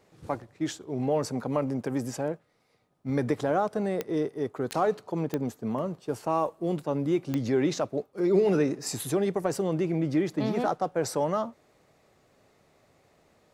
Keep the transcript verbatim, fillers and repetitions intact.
faktikisht u morën se më ka marrë në intervistë disa herë, me deklaratën e, e, e kryetarit të komunitetit musliman, që tha unë do ta ndjek ligjërisht, apo unë dhe institucioni që përfaqëson do ndjekim ligjërisht të gjitha ata persona